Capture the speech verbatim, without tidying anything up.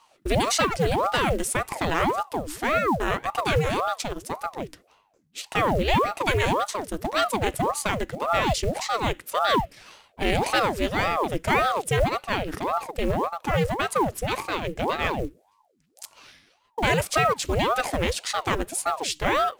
ונרשמתי בהנדסת חלל ותעופה באקדמיה הימית של ארצות הברית. שתבינו, האקדמיה הימית של ארצות הברית זה בעצם מוסד אקדמי שמקשר לקצינים. חיל אווירי, אמריקאי, יוצא אמריקאי, לחיילים יחידים אמריקאי, ובעצם מצליח גנרלים. ב-אלף תשע מאות שמונים וחמש, כשהייתה בת עשרים ושתיים,